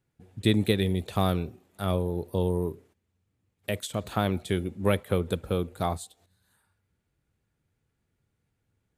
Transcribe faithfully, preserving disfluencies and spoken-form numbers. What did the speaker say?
didn't get any time or, or extra time to record the podcast.